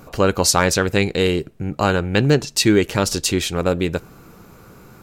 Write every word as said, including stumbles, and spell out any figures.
political science, everything, a an amendment to a constitution, whether that be the